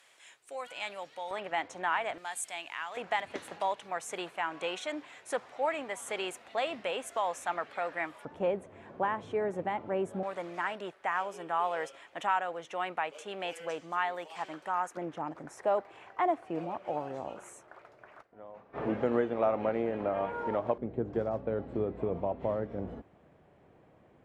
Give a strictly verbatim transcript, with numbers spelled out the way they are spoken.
Fourth annual bowling event tonight at Mustang Alley benefits the Baltimore City Foundation, supporting the city's Play Baseball summer program for kids. Last year's event raised more than ninety thousand dollars. Machado was joined by teammates Wade Miley, Kevin Gosman, Jonathan Scope, and a few more Orioles. You know, we've been raising a lot of money and uh, you know, helping kids get out there to the, to the ballpark and